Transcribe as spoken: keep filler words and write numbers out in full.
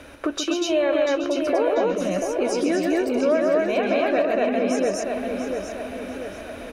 Puccini performance is used in North America and Greece.